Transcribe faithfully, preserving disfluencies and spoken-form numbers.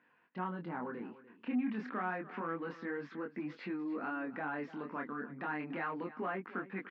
Donna Dougherty, can you describe for our listeners what these two uh, guys look like, or guy and gal look like for pictures?